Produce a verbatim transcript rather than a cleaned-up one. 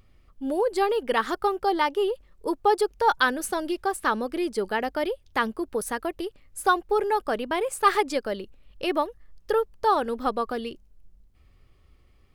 ମୁଁ ଜଣେ ଗ୍ରାହକଙ୍କ ଲାଗି ଉପଯୁକ୍ତ ଆନୁଷଙ୍ଗିକ ସାମଗ୍ରୀ ଯୋଗାଡ଼ କରି ତାଙ୍କୁ ପୋଷାକଟି ସମ୍ପୂର୍ଣ୍ଣ କରିବାରେ ସାହାଯ୍ୟ କଲି, ଏବଂ ତୃପ୍ତ ଅନୁଭବ କଲି।